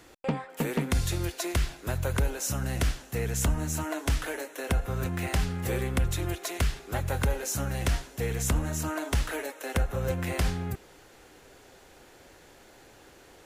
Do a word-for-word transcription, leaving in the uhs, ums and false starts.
तेरी मिठी मिठी मैं ता गल सुने, तेरे सोने सोने मुखड़े ते रब वेखे। तेरी मिठी मिठी मैं ता गल सुने, तेरे सोने सोने मुखड़े ते रब वेखे।